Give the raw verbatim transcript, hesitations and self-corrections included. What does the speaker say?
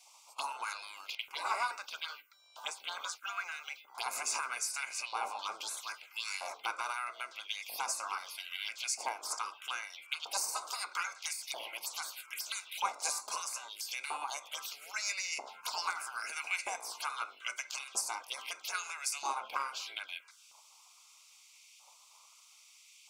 Oh my lord. You know what tonight? This game is growing on me. Every time I start to level, I'm just like, yeah. And then I remember the accessorizing, and I just can't stop playing. There's something about this game, it's just, it's not quite just puzzles, you know? It, it's really clever the way it's done with the concept. You can tell there is a lot of passion in it.